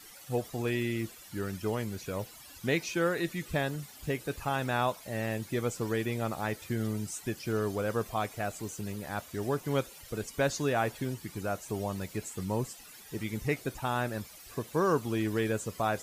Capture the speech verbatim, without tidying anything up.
hopefully you're enjoying the show. Make sure, if you can, take the time out and give us a rating on iTunes, Stitcher, whatever podcast listening app you're working with, but especially iTunes because that's the one that gets the most. If you can take the time and preferably rate us a five